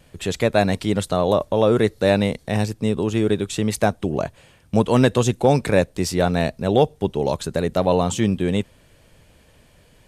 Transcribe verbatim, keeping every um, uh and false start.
yksi jos ketään ei kiinnosta olla, olla yrittäjä, niin eihän sitten niitä uusia yrityksiä mistään tule. Mutta on ne tosi konkreettisia ne, ne lopputulokset, eli tavallaan syntyy niitä